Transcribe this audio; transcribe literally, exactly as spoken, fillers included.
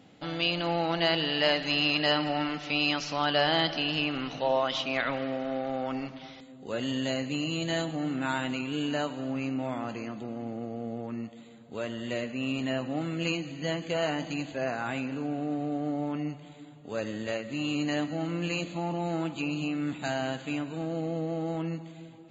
المؤمنون الذين هم في صلاتهم خاشعون والذين هم عن اللغو معرضون والذين هم للزكاة فاعلون والذين هم لفروجهم حافظون